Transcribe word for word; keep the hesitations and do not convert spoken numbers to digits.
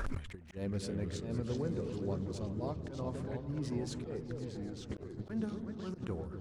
Mister Jameson examined the windows. One was unlocked and offered an easy escape. Window or the door?